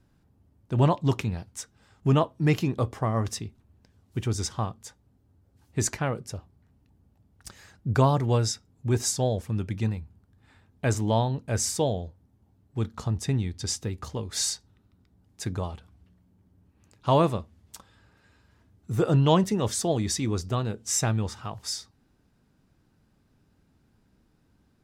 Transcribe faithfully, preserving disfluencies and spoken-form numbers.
that we're not looking at, we're not making a priority, which was his heart, his character. God was with Saul from the beginning, as long as Saul would continue to stay close to God. However, the anointing of Saul, you see, was done at Samuel's house.